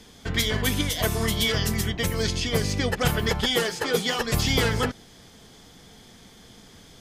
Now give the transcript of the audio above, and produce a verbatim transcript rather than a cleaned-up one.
We're here every year in these ridiculous cheers, still repping the gear, still yelling the cheers.